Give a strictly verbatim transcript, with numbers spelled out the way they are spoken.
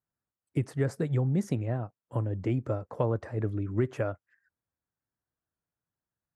It's just that you're missing out on a deeper, qualitatively richer